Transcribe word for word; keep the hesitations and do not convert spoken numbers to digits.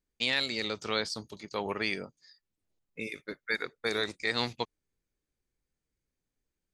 genial y el otro es un poquito aburrido. Y, pe- pero, pero el que es un poco